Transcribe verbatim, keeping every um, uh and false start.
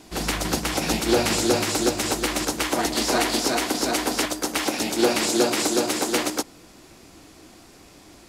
Love, love, love, love.